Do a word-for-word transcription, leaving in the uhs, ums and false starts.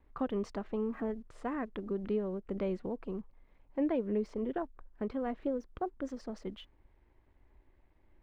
cotton stuffing had sagged a good deal with the day's walking, and they've loosened it up until I feel as plump as a sausage.